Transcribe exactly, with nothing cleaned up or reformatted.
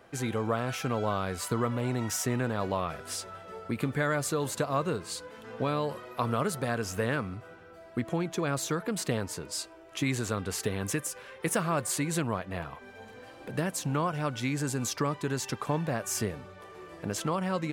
easy to rationalize the remaining sin in our lives. We compare ourselves to others. Well, I'm not as bad as them. We point to our circumstances. Jesus understands. It's, it's a hard season right now. But that's not how Jesus instructed us to combat sin. And it's not how the